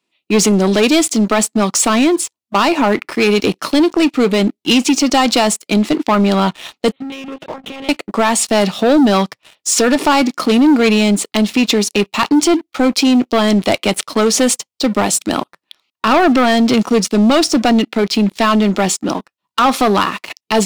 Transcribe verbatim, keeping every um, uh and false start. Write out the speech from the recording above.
Using the latest in breast milk science, ByHeart created a clinically proven, easy-to-digest infant formula that's made with organic, grass-fed whole milk, certified clean ingredients, and features a patented protein blend that gets closest to breast milk. Our blend includes the most abundant protein found in breast milk, alpha-lac, as